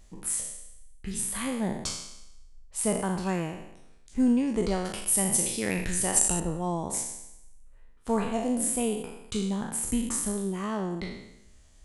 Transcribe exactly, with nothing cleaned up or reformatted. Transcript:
"Be silent," said Andrea, who knew the delicate sense of hearing possessed by the walls. "For heaven's sake, do not speak so loud."